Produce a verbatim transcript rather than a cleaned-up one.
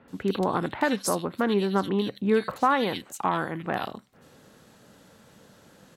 people on a pedestal with money does not mean your clients are and will.